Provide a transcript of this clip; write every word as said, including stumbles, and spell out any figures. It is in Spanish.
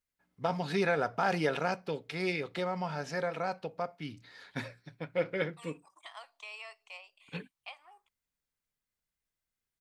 Vamos a ir a la par y al rato, ¿o qué? ¿O qué vamos a hacer al rato, papi? Tú- Ok, ok. Es muy